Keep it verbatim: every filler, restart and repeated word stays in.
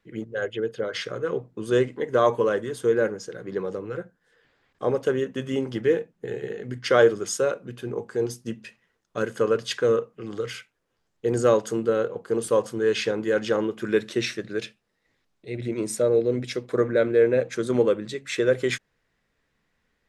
Binlerce metre aşağıda. O, uzaya gitmek daha kolay diye söyler mesela bilim adamları. Ama tabii dediğin gibi e, bütçe ayrılırsa bütün okyanus dip haritaları çıkarılır. Deniz altında, okyanus altında yaşayan diğer canlı türleri keşfedilir. Ne bileyim insanoğlunun birçok problemlerine çözüm olabilecek bir şeyler keşfedilir.